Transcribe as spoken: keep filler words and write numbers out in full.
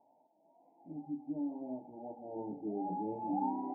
Thank you, John, for one more day.